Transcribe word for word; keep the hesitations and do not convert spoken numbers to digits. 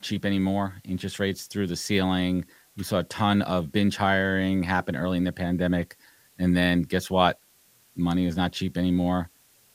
cheap anymore. Interest rates through the ceiling. We saw a ton of binge hiring happen early in the pandemic. And then guess what? Money is not cheap anymore.